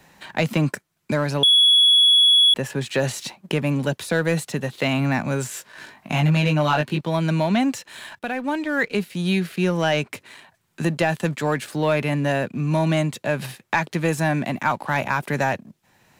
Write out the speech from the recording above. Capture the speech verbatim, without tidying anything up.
I think there was a this was just giving lip service to the thing that was animating a lot of people in the moment. But I wonder if you feel like the death of George Floyd and the moment of activism and outcry after that